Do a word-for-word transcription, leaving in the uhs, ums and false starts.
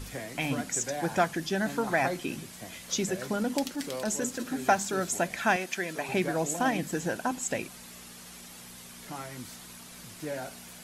Angst with Doctor Jennifer Radke. She's a clinical pro- assistant professor of psychiatry and behavioral sciences at Upstate. Times depth